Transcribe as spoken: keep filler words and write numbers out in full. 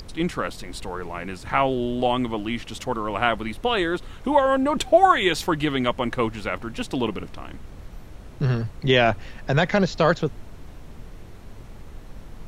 interesting storyline is how long of a leash does Tortorella have with these players who are notorious for giving up on coaches after just a little bit of time. Mm-hmm. Yeah, and that kind of starts with